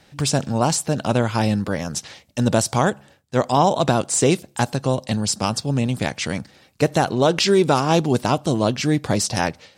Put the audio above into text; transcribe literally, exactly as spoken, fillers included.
percent less than other high-end brands. And the best part? They're all about safe, ethical, and responsible manufacturing. Get that luxury vibe without the luxury price tag.